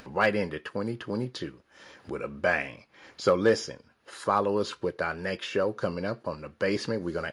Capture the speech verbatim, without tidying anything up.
right into twenty twenty-two with a bang. So listen, follow us with our next show coming up on The Basement. We're going to